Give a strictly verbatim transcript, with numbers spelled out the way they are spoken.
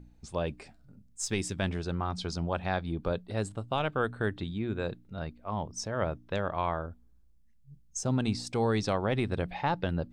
like Space Avengers and monsters and what have you, but has the thought ever occurred to you that, like, oh, Sarah, there are so many stories already that have happened that